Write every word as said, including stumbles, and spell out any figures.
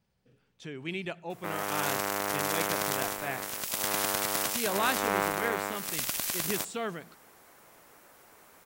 too. We need to open our eyes and wake up to that fact. See, Elisha was aware of something that his servant